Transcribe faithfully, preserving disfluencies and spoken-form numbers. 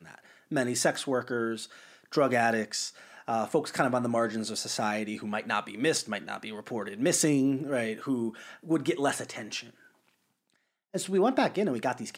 that. Many sex workers, drug addicts, uh, folks kind of on the margins of society who might not be missed, might not be reported missing, right, who would get less attention. And so we went back in and we got these